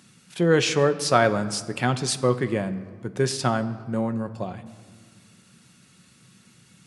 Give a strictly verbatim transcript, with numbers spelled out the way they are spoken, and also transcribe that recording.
After a short silence, the Countess spoke again, but this time no one replied.